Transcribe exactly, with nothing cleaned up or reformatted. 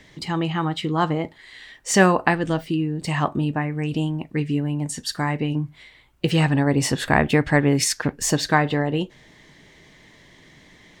Tell me how much you love it. So I would love for you to help me by rating, reviewing, and subscribing. If you haven't already subscribed, you're probably subscribed already.